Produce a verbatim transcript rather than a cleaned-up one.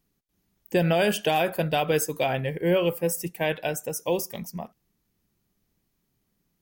Der neue Stahl kann dabei sogar eine höhere Festigkeit als das Ausgangsmatt.